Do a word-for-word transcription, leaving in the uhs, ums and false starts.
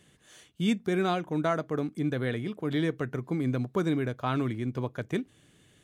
ஈத் பெருநாள் கொண்டாடப்படும் இந்த வேளையில் வெளியிடப்பட்டிருக்கும் இந்த முப்பது நிமிட காணொளியின் துவக்கத்தில்